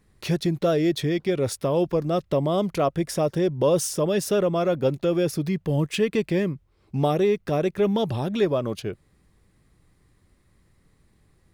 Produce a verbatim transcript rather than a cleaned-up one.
મુખ્ય ચિંતા એ છે કે રસ્તાઓ પરના તમામ ટ્રાફિક સાથે બસ સમયસર અમારા ગંતવ્ય સુધી પહોંચશે કે કેમ. મારે એક કાર્યક્રમમાં ભાગ લેવાનો છે.